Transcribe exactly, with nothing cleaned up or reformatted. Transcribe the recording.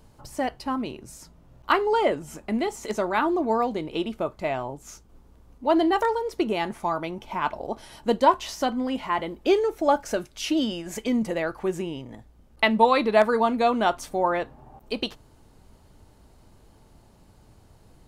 Upset tummies. I'm Liz, and this is Around the World in eighty Folktales. When the Netherlands began farming cattle, the Dutch suddenly had an influx of cheese into their cuisine. And boy, did everyone go nuts for it. It became